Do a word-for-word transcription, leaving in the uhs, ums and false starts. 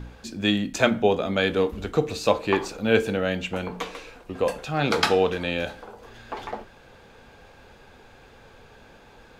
The temp board that I made up with a couple of sockets, an earthing arrangement. We've got a tiny little board in here.